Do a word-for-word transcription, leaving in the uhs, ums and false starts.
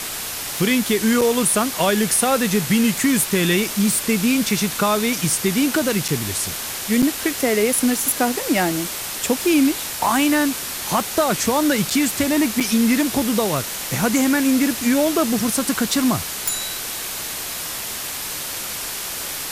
Frink'e üye olursan aylık sadece bin iki yüz T L'ye istediğin çeşit kahveyi istediğin kadar içebilirsin. Günlük kırk T L'ye sınırsız kahve mi yani? Çok iyiymiş. Aynen. Hatta şu anda iki yüz T L'lik bir indirim kodu da var. E hadi hemen indirip üye ol da bu fırsatı kaçırma.